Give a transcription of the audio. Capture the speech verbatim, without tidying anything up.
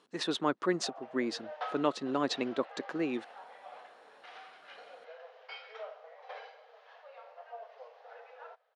This was my principal reason for not enlightening Doctor Cleeve.